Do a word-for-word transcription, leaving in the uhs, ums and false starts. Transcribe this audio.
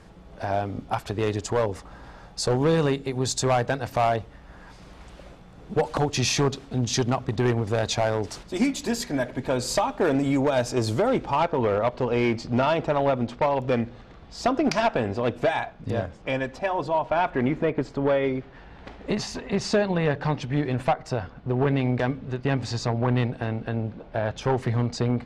um, after the age of twelve. So really it was to identify what coaches should and should not be doing with their child. It's a huge disconnect because soccer in the U S is very popular up till age nine, ten, eleven, twelve, then something happens like that, yeah. and it tails off after, and you think it's the way... It's, it's certainly a contributing factor, the winning, um, the, the emphasis on winning and, and uh, trophy hunting.